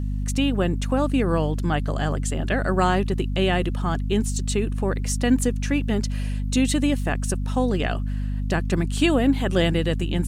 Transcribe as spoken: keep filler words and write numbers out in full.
when twelve-year-old Michael Alexander arrived at the A I DuPont Institute for extensive treatment due to the effects of polio. Doctor McEwen had landed at the institute